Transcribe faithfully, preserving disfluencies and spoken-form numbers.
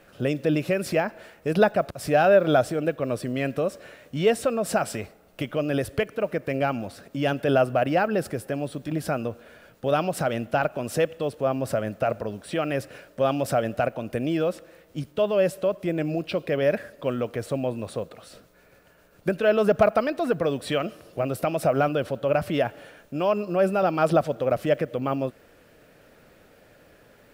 La inteligencia es la capacidad de relación de conocimientos y eso nos hace que con el espectro que tengamos y ante las variables que estemos utilizando, podamos aventar conceptos, podamos aventar producciones, podamos aventar contenidos y todo esto tiene mucho que ver con lo que somos nosotros. Dentro de los departamentos de producción, cuando estamos hablando de fotografía, no, no es nada más la fotografía que tomamos.